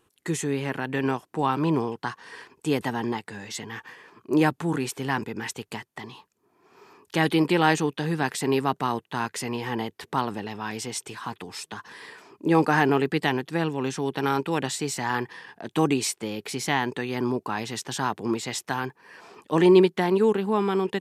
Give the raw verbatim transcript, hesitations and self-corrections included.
kysyi herra de Norpois minulta tietävän näköisenä ja puristi lämpimästi kättäni. Käytin tilaisuutta hyväkseni vapauttaakseni hänet palvelevaisesti hatusta, jonka hän oli pitänyt velvollisuutenaan tuoda sisään todisteeksi sääntöjen mukaisesta saapumisestaan. Olin nimittäin juuri huomannut,